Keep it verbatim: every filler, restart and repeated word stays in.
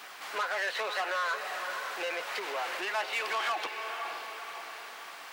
Maka susah na memetua. Viva Gil Jojo.